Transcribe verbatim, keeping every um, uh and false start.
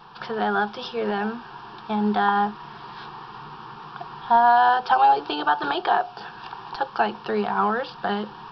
because I love to hear them. And uh, uh, tell me what you think about the makeup. It took like three hours, but